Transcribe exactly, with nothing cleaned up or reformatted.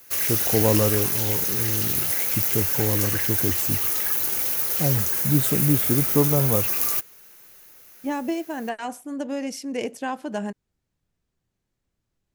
çöp kovaları, o e, küçük çöp kovaları çok eksik. Yani bir, bir sürü problem var. Ya beyefendi aslında böyle şimdi etrafa da hani